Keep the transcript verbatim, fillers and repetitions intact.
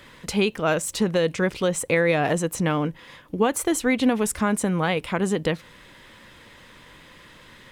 Take us to the Driftless area, as it's known. What's this region of Wisconsin like? How does it differ?